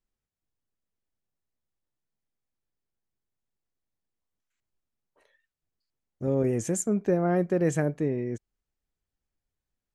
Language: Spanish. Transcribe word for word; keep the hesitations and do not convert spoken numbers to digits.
Uy, ese es un tema interesante.